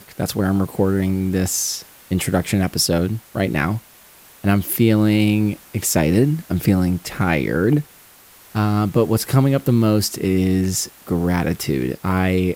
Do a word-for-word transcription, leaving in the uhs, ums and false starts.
That's where I'm recording this introduction episode right now. And I'm feeling excited. I'm feeling tired. Uh, but what's coming up the most is gratitude. I